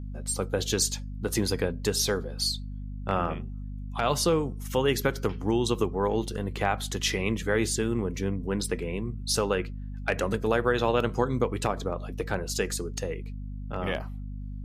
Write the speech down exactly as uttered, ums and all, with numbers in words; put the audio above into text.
That's like that's just that seems like a disservice. Um, mm-hmm. I also fully expect the rules of the world in Caps to change very soon when June wins the game. So like I don't think the library is all that important, but we talked about like the kind of stakes it would take. Um, yeah.